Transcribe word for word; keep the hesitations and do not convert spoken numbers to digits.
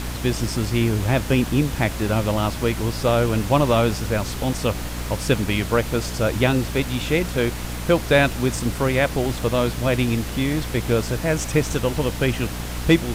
businesses here who have been impacted over the last week or so, and one of those is our sponsor of seven B U Breakfast, uh, Young's Veggie Shed, who helped out with some free apples for those waiting in queues, because it has tested a lot of people